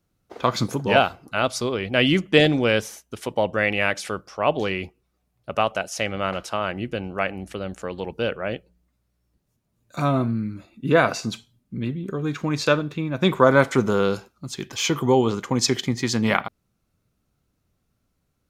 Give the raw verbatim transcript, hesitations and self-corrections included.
Talk some football. Yeah, absolutely. Now, you've been with the Football Brainiacs for probably about that same amount of time. You've been writing for them for a little bit, right? Um, yeah, since maybe early twenty seventeen. I think right after the, let's see, the Sugar Bowl was the twenty sixteen season. Yeah.